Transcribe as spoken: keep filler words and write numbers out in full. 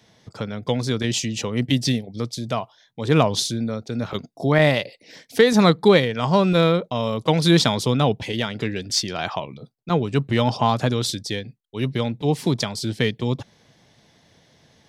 可能公司有这些需求，因为毕竟我们都知道某些老师呢真的很贵，非常的贵，然后呢呃，公司就想说那我培养一个人起来好了，那我就不用花太多时间，我就不用多付讲师费，多